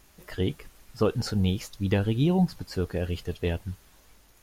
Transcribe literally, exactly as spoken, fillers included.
Weltkrieg sollten zunächst wieder Regierungsbezirke errichtet werden.